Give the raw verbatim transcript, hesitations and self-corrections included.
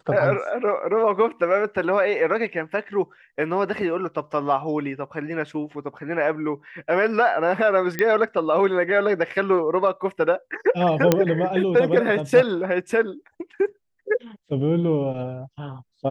طب خلاص. ر- ربع كفته، فاهم انت اللي هو ايه؟ الراجل كان فاكره ان هو داخل يقول له طب طلعهولي، طب خلينا اشوفه، طب خلينا اقابله. امان لا، انا انا مش جاي اقول لك طلعهولي، انا جاي اقول لك دخل له ربع الكفته ده. اه، فلما قال له التاني طب كان طب هيتشل هيتشل. فبيقول له آه،